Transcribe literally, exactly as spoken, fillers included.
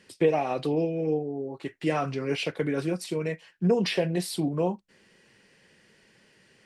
Disperato, che piange, non riesce a capire la situazione, non c'è nessuno